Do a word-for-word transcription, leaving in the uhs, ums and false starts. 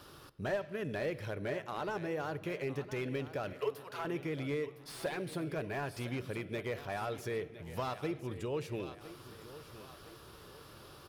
میں اپنے نئے گھر میں اعلیٰ معیار کے انٹرٹینمنٹ کا لطف اٹھانے کے لیے سیمسنگ کا نیا ٹی وی خریدنے کے خیال سے واقعی پرجوش ہوں۔